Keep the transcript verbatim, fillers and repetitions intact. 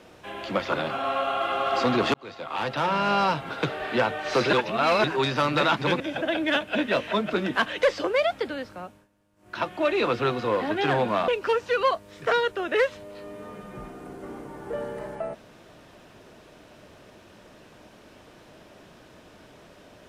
来ましたね。その時はショックでしたよ。あいたーやっと今日はおじさんだなと思って。いや本当に。あ、じゃあ染めるってどうですか？かっこ悪いよ、それこそそっちの方が。今週もスタートです。